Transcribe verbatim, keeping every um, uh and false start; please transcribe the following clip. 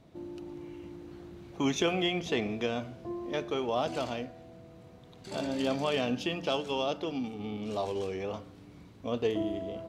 互相應承嘅一句話就係、是、誒任何人先走嘅話都唔流淚咯。我哋